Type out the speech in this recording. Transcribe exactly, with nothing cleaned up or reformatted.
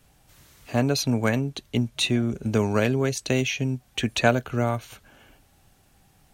Henderson went into the railway station to telegraph